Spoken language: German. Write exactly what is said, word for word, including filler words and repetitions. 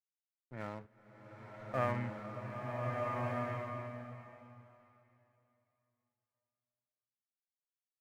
Ja. Ähm.